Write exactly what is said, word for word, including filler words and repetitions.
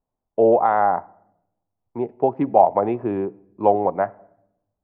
โอ อาร์ นี่พวกที่บอกมานี่คือลงหมดนะ